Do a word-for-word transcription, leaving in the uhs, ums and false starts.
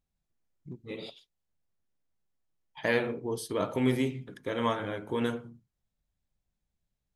ماشي. حلو، بص بقى، كوميدي بتكلم عن الأيقونة.